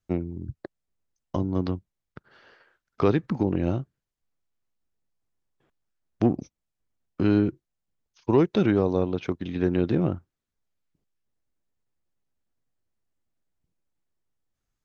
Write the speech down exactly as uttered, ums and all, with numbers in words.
Hmm, anladım. Garip bir konu ya. Bu e, Freud da rüyalarla çok ilgileniyor değil mi?